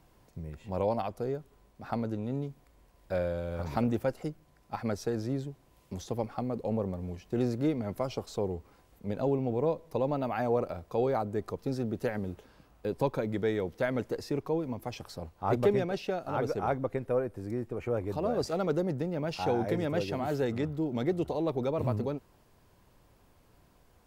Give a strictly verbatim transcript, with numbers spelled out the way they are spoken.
ماشي. مروان عطيه، محمد النني، آه حمدي فتحي، احمد سيد زيزو، مصطفى محمد، عمر مرموش. تريزيجيه ما ينفعش اخسره من اول مباراه طالما انا معايا ورقه قويه على الدكه وبتنزل بتعمل طاقه ايجابيه وبتعمل تاثير قوي، ما ينفعش اخسرها. الكيمياء ماشيه، انا بسيبها. عاجبك انت ورقه تريزيجيه تبقى شبه جدا خلاص يعني. انا ما دام الدنيا ماشيه والكيمياء ماشيه معاه زي جده، ما جده تالق وجاب اربع اجوان